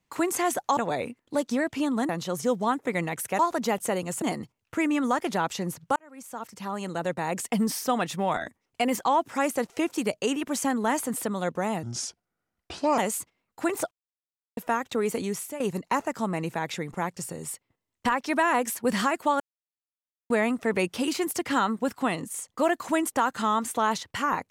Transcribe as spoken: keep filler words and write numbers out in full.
Quince has away, like European linen essentials you'll want for your next get. All the jet-setting in, premium luggage options, buttery soft Italian leather bags, and so much more. And is all priced at fifty to eighty percent less than similar brands. Plus, Quince factories that use safe and ethical manufacturing practices. Pack your bags with high-quality wearing for vacations to come with Quince. Go to quince.com slash pack